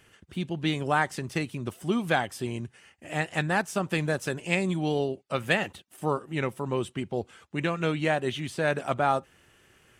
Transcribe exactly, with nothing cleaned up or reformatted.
people being lax in taking the flu vaccine. And, and that's something that's an annual event for, you know, for most people. We don't know yet, as you said, about